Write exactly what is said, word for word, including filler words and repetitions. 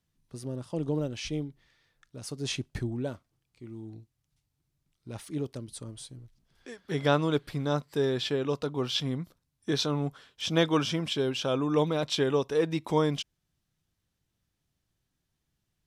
בזמן האחרון, לגרום לאנשים לעשות איזושהי פעולה, כאילו, להפעיל אותם בצורה מסוימת. הגענו לפינת uh, שאלות הגולשים. יש לנו שני גולשים ששאלו לא מעט שאלות. אדי כהן